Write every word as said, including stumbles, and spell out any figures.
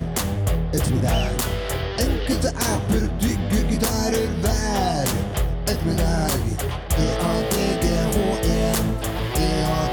Etmeden Enkelte apper digger gitarer hver ettermiddag. E A T G H E